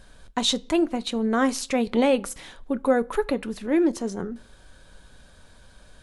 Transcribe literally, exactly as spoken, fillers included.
I should think that your nice straight legs would grow crooked with rheumatism.